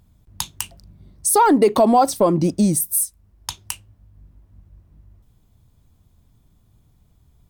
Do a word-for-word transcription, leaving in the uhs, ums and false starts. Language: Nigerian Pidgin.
Sun dey comot from the east.